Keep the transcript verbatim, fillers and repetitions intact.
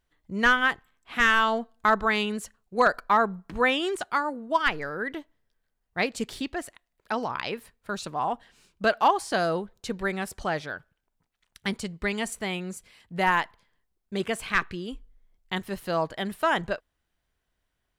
not how our brains work. Our brains are wired, right, to keep us alive, first of all, but also to bring us pleasure and to bring us things that make us happy and fulfilled and fun. But